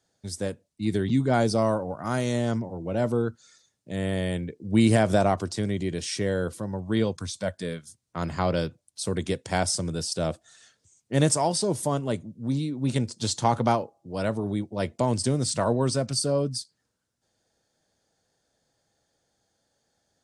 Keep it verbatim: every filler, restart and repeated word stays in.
that either you guys are or I am or whatever. And we have that opportunity to share from a real perspective on how to sort of get past some of this stuff. And it's also fun. Like we, we can just talk about whatever we like. Bones doing the Star Wars episodes.